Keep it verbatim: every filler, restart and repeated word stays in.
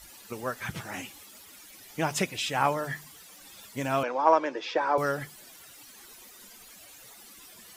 the work, I pray. You know, I take a shower, you know, and while I'm in the shower,